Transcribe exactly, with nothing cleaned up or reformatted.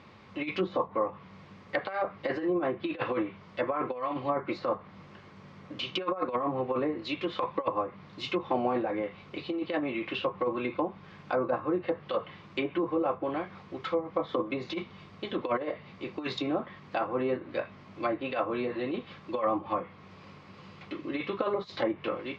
ঋতু চক্ৰ এটা এজনী মাইকী গাহৰি এবাৰ গৰম হোৱাৰ পিছত দ্বিতীয়বাৰ গৰম হ'বলৈ যিটো চক্ৰ হয় যিটো সময় লাগে এইখিনিকে আমি ঋতু চক্ৰ বুলি কওঁ আৰু গাহৰি ক্ষেত্ৰত এইটো হ'ল আপোনাৰ ওঠৰৰ পৰা চৌব্বিছ দিন কিন্তু গড়ে একৈছ দিনত গাহৰি মাইকী গাহৰি এজনী গৰম হয় ঋতুকালৰ স্থায়িত্ব